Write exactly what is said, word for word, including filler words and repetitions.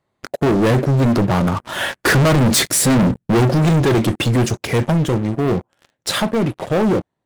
외국인도 많아. 그 말인 즉슨 외국인들에게 비교적 개방적이고 차별이 거의 없